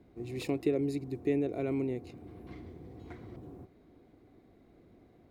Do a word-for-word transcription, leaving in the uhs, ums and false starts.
Je vais chanter la musique de P N L à l'ammoniaque.